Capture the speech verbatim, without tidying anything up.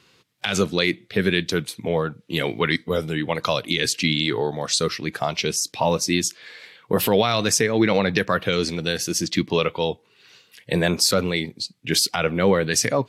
as of late pivoted to more, you know, what, whether you want to call it E S G or more socially conscious policies, where for a while they say, oh, we don't want to dip our toes into this. This is too political. And then suddenly just out of nowhere, they say, oh,